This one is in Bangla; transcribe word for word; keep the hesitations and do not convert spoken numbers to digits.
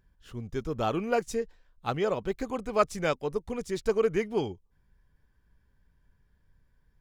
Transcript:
শুনতে তো দারুণ লাগছে! আমি আর অপেক্ষা করতে পারছি না কতক্ষণে চেষ্টা করে দেখব।